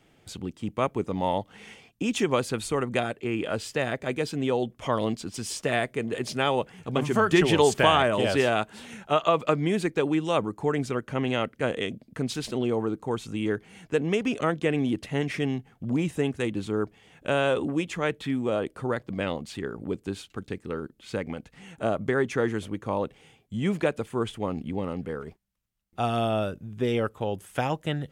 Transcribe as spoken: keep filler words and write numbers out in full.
possibly keep up with them all. Each of us have sort of got a, a stack. I guess in the old parlance, it's a stack, and it's now a, a bunch a of digital stack, files, yes. yeah, uh, of, of music that we love, recordings that are coming out uh, consistently over the course of the year that maybe aren't getting the attention we think they deserve. Uh, we try to uh, correct the balance here with this particular segment. Uh, Buried Treasures, we call it. You've got the first one you want to unbury. Uh, they are called Falcon